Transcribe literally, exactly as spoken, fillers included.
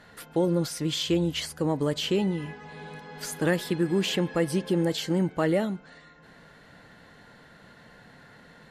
в полном священническом облачении, в страхе бегущем по диким ночным полям,